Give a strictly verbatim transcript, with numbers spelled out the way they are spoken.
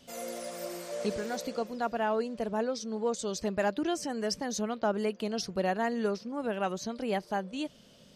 El pronóstico apunta para hoy intervalos nubosos, temperaturas en descenso notable que no superarán los nueve grados en Riaza, diez